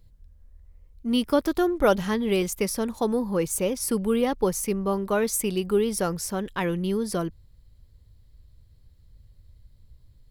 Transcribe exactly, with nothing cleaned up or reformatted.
নিকটতম প্ৰধান ৰে'ল ষ্টেচনসমূহ হৈছে চুবুৰীয়া পশ্চিম বংগৰ শিলিগুৰি জংচন আৰু নিউ জলপাইগুৰি জংচন।